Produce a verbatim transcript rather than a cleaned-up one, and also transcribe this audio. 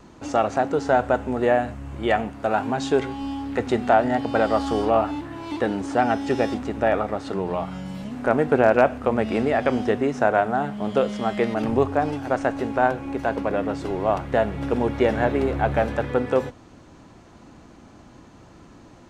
Salah satu sahabat mulia yang telah masyhur kecintaannya kepada Rasulullah dan sangat juga dicintai oleh Rasulullah. Kami berharap komik ini akan menjadi sarana untuk semakin menumbuhkan rasa cinta kita kepada Rasulullah dan kemudian hari akan terbentuk